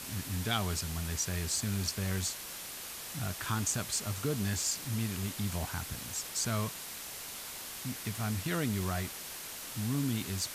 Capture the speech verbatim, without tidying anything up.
in Taoism when they say as soon as there's uh, concepts of goodness, immediately evil happens. So if I'm hearing you right, Rumi is